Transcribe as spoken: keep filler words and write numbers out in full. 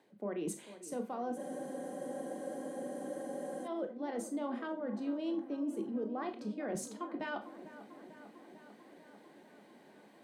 forties. So follow us. Let us know how we're doing, things that you would like to hear us talk about.